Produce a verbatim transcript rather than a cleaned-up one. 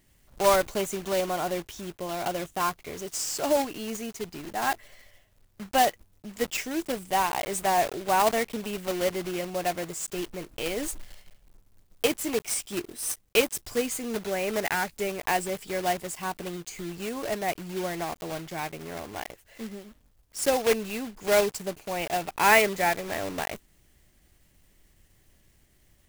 or placing blame on other people or other factors. It's so easy to do that, but the truth of that is that while there can be validity in whatever the statement is, it's an excuse. It's placing the blame and acting as if your life is happening to you and that you are not the one driving your own life. Mm-hmm. So when you grow to the point of, I am driving my own life,